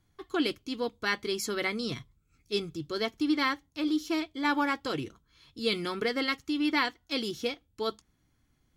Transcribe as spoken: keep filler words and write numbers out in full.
colectivo Patria y Soberanía. En tipo de actividad, elige laboratorio y en nombre de la actividad, elige podcast.